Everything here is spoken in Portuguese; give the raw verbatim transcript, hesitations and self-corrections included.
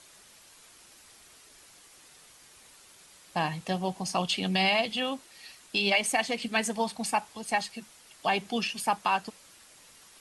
Tá, então eu vou com saltinho médio. E aí você acha que, mas eu vou com sapato, você acha que aí puxo o sapato